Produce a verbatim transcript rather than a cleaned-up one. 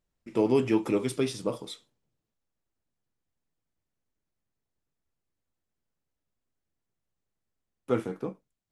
Todo yo creo que es Países Bajos. Perfecto.